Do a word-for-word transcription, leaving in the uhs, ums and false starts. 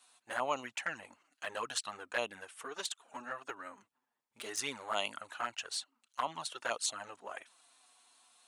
Now on returning, I noticed on the bed in the furthest corner of the room, Gesine lying unconscious, almost without sign of life.